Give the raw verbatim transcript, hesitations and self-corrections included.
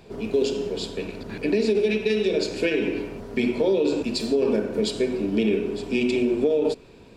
He goes to prospecting. And this is a very dangerous trade because it's more than prospecting minerals. It involves